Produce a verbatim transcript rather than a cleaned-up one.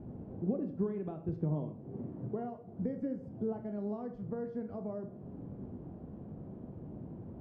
What is great about this cajon? Well, this is like an enlarged version of our